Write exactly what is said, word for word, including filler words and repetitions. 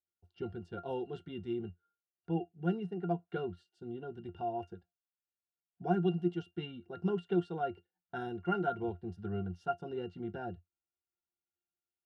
jump into, oh, it must be a demon. But when you think about ghosts and, you know, The Departed, why wouldn't it just be, like most ghosts are like, and Grandad walked into the room and sat on the edge of my bed.